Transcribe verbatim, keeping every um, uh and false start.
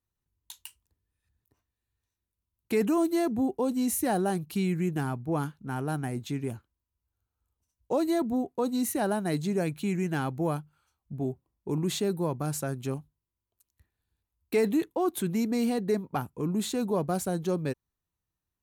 Kedu onye bụ onye isi ala nke iri na abụọ n'ala Naịjirịa? Onye bụ onye isi ala Naịjirịa nke iri na abụọ bụ Olusegun Obasanjo. Kedu otu n'ime ihe dị mkpa Olusegun Obasanjo mere